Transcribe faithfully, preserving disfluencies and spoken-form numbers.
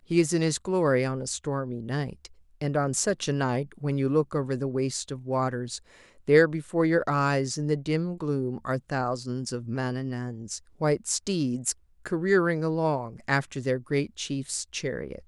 He is in his glory on a stormy night. And on such a night, when you look over the waste of waters, there before your eyes in the dim gloom are thousands of Mananans, white steeds, careering along after their great chief's chariot.